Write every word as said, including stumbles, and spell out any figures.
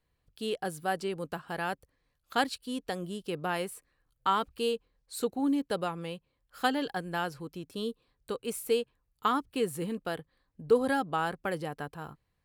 کہ ازواج مطہرات خرچ کی تنگی کے باعث آپ کے سکون طبع میں خلل انداز ہوتی تھیں تو اس سے آپ کے ذہن پر دہرا بار پڑ جاتا تھا ۔